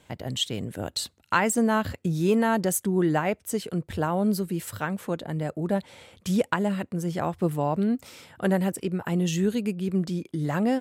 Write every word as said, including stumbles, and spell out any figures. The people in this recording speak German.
entstehen wird. Eisenach, Jena, das Duo Leipzig und Plauen sowie Frankfurt an der Oder, die alle hatten sich auch beworben. Und dann hat es eben eine Jury gegeben, die lange